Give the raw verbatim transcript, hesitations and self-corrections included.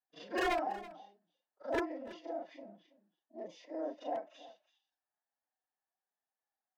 Spellings, code instructions, and secure text.